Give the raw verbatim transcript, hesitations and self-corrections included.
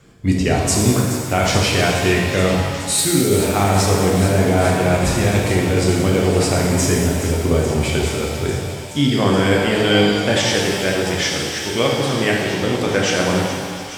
Mit játszunk? Társasjáték, szülőháza vagy melegágyát jelképező magyarországi cégnek a tulajdonos vezetője. Így van, én társasági tervezéssel is foglalkozom, játékok bemutatásával,